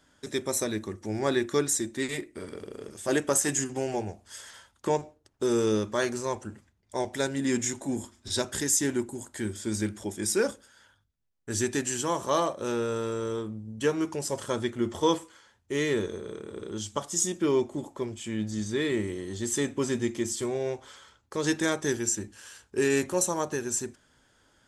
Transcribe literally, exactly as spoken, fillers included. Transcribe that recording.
C'était pas ça l'école. Pour moi, l'école, c'était, euh, fallait passer du bon moment. Quand, euh, par exemple, en plein milieu du cours, j'appréciais le cours que faisait le professeur, j'étais du genre à euh, bien me concentrer avec le prof et euh, je participais au cours, comme tu disais, et j'essayais de poser des questions quand j'étais intéressé. Et quand ça m'intéressait